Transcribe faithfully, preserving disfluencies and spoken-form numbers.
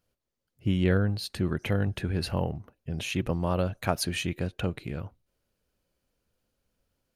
He yearns to return to his home in Shibamata, Katsushika, Tokyo.